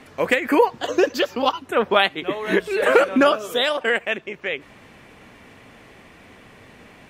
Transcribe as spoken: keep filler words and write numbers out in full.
Okay, cool. Just walked away. No, no, no sail or anything.